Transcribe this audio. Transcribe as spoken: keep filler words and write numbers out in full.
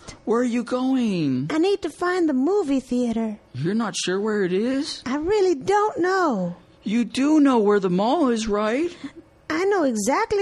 Where are you going? I need to find the movie theater. You're not sure where it is? I really don't know. You do know where the mall is, right? I know exactly